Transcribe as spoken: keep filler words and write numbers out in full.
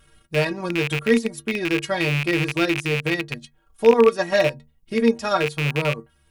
Then, when the decreasing speed of the train gave his legs the advantage, Fuller was ahead, heaving ties from the road.